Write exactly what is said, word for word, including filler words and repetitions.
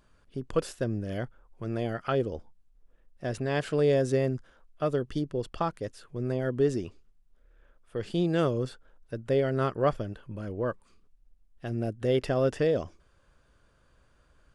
He puts them there when they are idle, as naturally as in other people's pockets when they are busy. For he knows that they are not roughened by work, and that they tell a tale.